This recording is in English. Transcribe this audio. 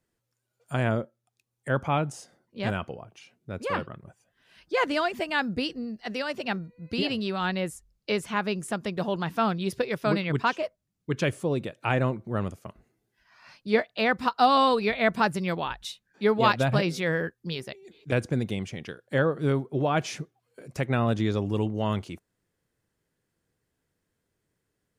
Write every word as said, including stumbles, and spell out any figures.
I have AirPods yep. and Apple Watch. That's yeah. what I run with. Yeah, the only thing I'm beating, the only thing I'm beating yeah. you on is is having something to hold my phone. You just put your phone which, in your which, pocket, which I fully get. I don't run with a phone. Your AirPod, oh, your AirPods in your watch. Your watch yeah, plays ha- your music. That's been the game changer. Air the watch technology is a little wonky.